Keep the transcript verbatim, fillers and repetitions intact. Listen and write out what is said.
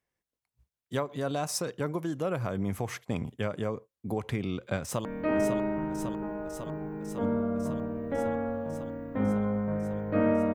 Jag, jag läser, jag går vidare här i min forskning. Jag, jag går till eh, sal, sal, sal, sal, sal, sal, sal, sal, sal,